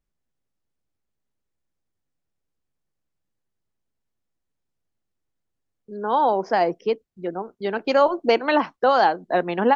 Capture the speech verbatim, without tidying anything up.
No, o sea, es que yo no, yo no quiero vérmelas todas, al menos la